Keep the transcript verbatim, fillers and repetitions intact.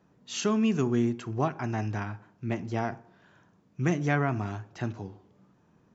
show me the way to Wat Ananda Metyarama Temple.